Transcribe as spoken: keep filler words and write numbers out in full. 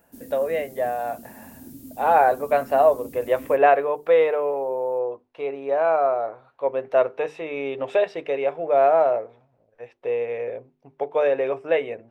Todo bien, ya, ah, algo cansado porque el día fue largo, pero quería comentarte si, no sé, si querías jugar este, un poco de League of Legends.